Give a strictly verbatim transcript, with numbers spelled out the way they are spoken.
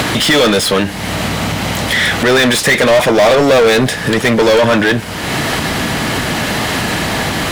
E Q on this one. Really, I'm just taking off a lot of the low end, anything below one hundred.